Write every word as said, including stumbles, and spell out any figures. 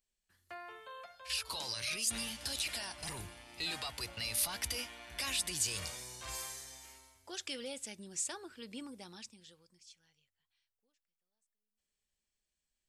школа жизни точка ру. Любопытные факты каждый день. Кошка является одним из самых любимых домашних животных человека.